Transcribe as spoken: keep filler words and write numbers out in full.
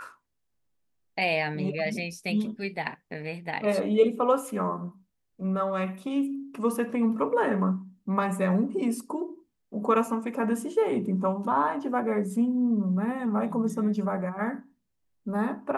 É, amiga, a E, gente tem que e, cuidar, é verdade. é, e ele falou assim, ó, não é que, que você tem um problema, mas é um risco o coração ficar desse jeito. Então vai devagarzinho, né? Vai começando Uhum. devagar, né?